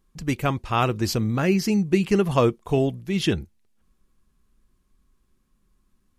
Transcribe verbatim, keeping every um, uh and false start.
to become part of this amazing beacon of hope called Vision.